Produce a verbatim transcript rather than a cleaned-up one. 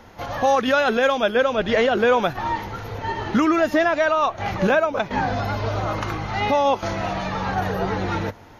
ဟောဒီကလဲတော့မယ်လဲတော့မယ်ဒီအိမ်ကလဲတော့မယ်လူလူနဲ့ဆင်းလာခဲ့တော့လဲတော့မယ်ဟော